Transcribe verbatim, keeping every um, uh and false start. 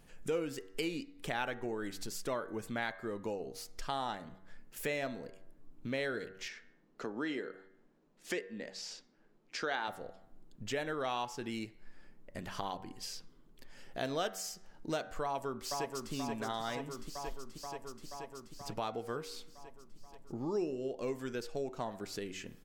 Those eight categories to start with macro goals: time, family, marriage, career, fitness, travel, generosity, and hobbies. And let's let Proverbs sixteen nine, it's a Bible verse, rule over this whole conversation.